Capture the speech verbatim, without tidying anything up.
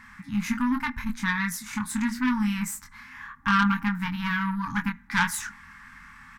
You should go look at pictures. She also just released um, like a video, like a dress